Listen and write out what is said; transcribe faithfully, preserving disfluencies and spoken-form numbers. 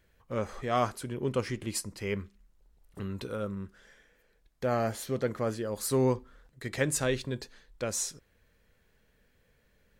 äh, ja, zu den unterschiedlichsten Themen. Und ähm, das wird dann quasi auch so gekennzeichnet, dass